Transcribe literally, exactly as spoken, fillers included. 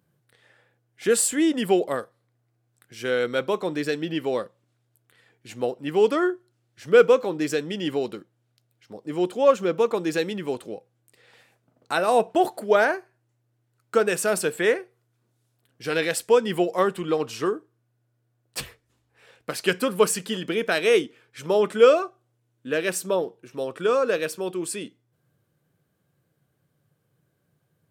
Je suis niveau un. Je me bats contre des ennemis niveau un. Je monte niveau deux. Je me bats contre des ennemis niveau deux. Je monte niveau trois. Je me bats contre des ennemis niveau trois. Alors pourquoi, connaissant ce fait, je ne reste pas niveau un tout le long du jeu? Parce que tout va s'équilibrer pareil. Je monte là, le reste monte. Je monte là, le reste monte aussi.